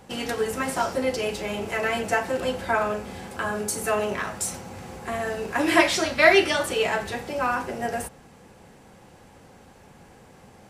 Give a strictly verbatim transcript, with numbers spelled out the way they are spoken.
To lose myself in a daydream, and I'm definitely prone um, to zoning out. Um, I'm actually very guilty of drifting off into this